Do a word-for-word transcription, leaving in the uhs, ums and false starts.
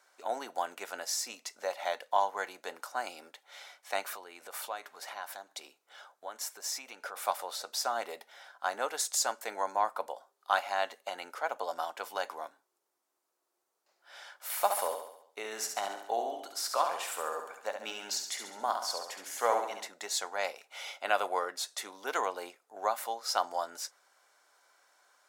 the only one given a seat that had already been claimed. Thankfully, the flight was half empty. Once the seating kerfuffle subsided, I noticed something remarkable. I had an incredible amount of legroom. Fuffle is an old Scottish verb that means to muss or to throw into disarray. In other words, to literally ruffle someone's